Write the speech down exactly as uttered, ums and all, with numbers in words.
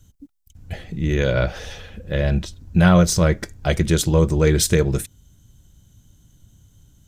Yeah, and now it's like I could just load the latest stable diffusion.